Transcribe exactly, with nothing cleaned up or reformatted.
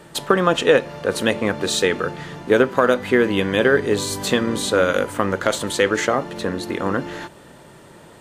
That's pretty much it that's making up this saber. The other part up here, the emitter, is Tim's uh, from the Custom Saber Shop. Tim's the owner.